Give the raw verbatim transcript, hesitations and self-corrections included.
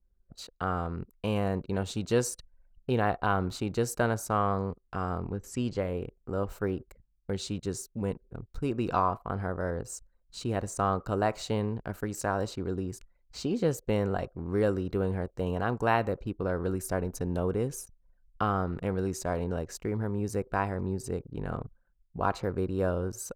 sh um, and, you know, she just you know, um, she just done a song, um, with CJay, Lil Freak, where she just went completely off on her verse. She had a song, Collection, a freestyle that she released. She's just been, like, really doing her thing, and I'm glad that people are really starting to notice, um, and really starting to, like, stream her music, buy her music, you know, watch her videos,